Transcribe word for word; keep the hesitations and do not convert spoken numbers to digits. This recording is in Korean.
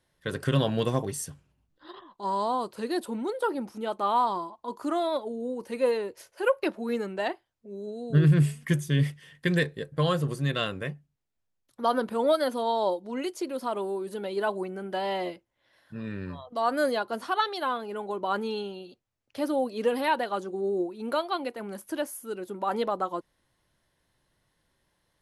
그래서 그런 업무도 하고 있어. 아, 되게 전문적인 분야다. 아, 그런, 오, 되게 새롭게 보이는데? 음, 오. 그치. 근데 병원에서 무슨 일 하는데? 나는 병원에서 물리치료사로 요즘에 일하고 있는데, 음, 나는 약간 사람이랑 이런 걸 많이 계속 일을 해야 돼가지고, 인간관계 때문에 스트레스를 좀 많이 받아가지고,